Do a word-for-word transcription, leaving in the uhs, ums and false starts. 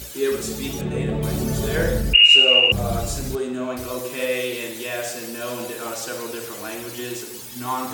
be able to speak the native language there. So uh, simply knowing okay and yes and no in uh, several different languages, non